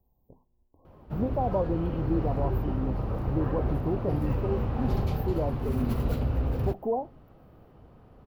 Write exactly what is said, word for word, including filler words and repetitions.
Je ne vais pas abandonner l'idée d'avoir des voies plutôt comme des choses plus difficiles à obtenir. Pourquoi?